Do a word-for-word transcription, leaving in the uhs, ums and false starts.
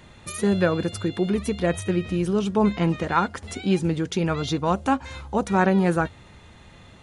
se beogradskoj publici predstaviti izložbom Enteract između činova života, otvaranje za